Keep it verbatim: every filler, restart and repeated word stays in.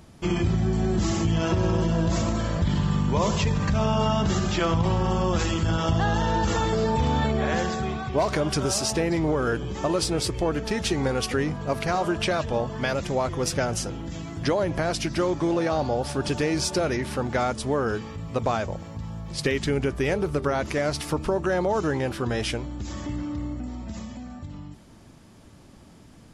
Welcome to the Sustaining Word, a listener-supported teaching ministry of Calvary Chapel, Manitowoc, Wisconsin. Join Pastor Joe Guglielmo for today's study from God's Word, the Bible. Stay tuned at the end of the broadcast for program ordering information.